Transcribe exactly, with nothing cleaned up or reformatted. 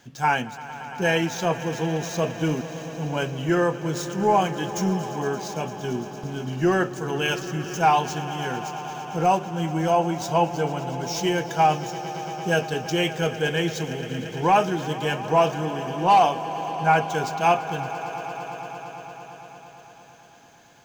At times, the Aesop was all subdued, and when Europe was strong, the Jews were subdued in Europe for the last few thousand years. But ultimately, we always hope that when the Mashiach comes, that the Jacob and Esau will be brothers again, brotherly love, not just up and